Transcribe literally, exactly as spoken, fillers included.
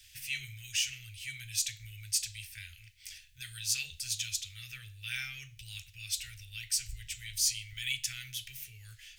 few emotional and humanistic moments to be found. The result is just another loud blockbuster, the likes of which we have seen many times before,